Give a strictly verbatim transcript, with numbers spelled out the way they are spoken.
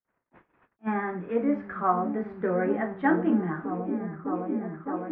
and it is called The Story of Jumping Mouse.